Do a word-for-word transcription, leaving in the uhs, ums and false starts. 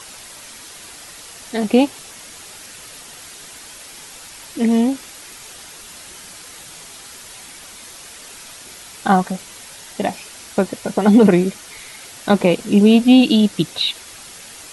Oke. Mhm. Ah, ok. Gracias, porque está sonando horrible. Ok, Luigi y Peach.